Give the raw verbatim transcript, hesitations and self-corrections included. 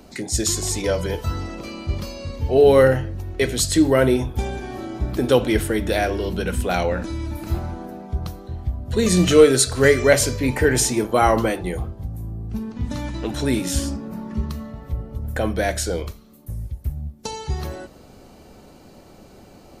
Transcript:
consistency of it. Or if it's too runny, then don't be afraid to add a little bit of flour. Please enjoy this great recipe courtesy of Viral Menu. And please, come back soon.